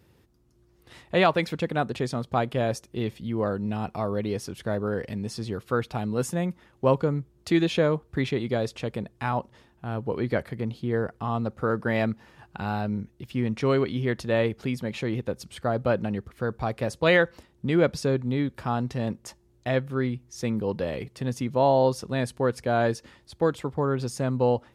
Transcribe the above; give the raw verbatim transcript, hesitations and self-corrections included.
Hey, y'all, thanks for checking out the Chase Thomas Podcast. If you are not already a subscriber and this is your first time listening, welcome to the show. Appreciate you guys checking out uh, what we've got cooking here on the program. Um, if you enjoy what you hear today, please make sure you hit that subscribe button on your preferred podcast player. New episode, new content every single day. Tennessee Vols, Atlanta Sports Guys, sports reporters assemble,